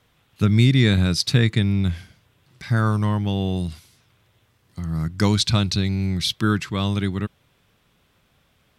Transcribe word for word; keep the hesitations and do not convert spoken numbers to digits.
The media has taken paranormal or uh, ghost hunting, spirituality, whatever,